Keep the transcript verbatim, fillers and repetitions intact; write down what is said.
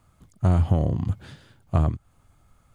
uh, home. Um,